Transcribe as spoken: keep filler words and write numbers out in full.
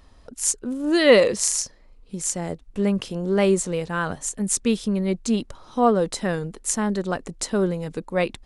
"What's this?" he said, blinking lazily at Alice and speaking in a deep, hollow tone that sounded like the tolling of a great